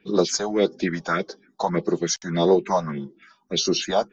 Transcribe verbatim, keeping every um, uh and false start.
la seua activitat com a professional autònom, associat